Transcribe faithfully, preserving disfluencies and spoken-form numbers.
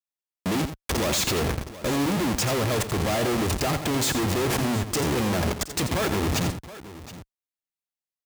PlushCare, a leading telehealth provider with doctors who are there for you day and night to partner with you.